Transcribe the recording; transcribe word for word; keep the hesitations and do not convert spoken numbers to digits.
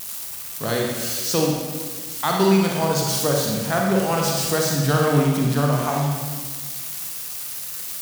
right? So I believe in honest expression. Have your honest expression journal where you can journal how you